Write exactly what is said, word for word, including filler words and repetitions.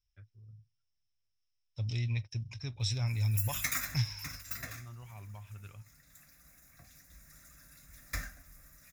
طب ايه، نكتب نكتب قصيدة عن عن البحر. يلا بينا نروح على البحر دلوقتي.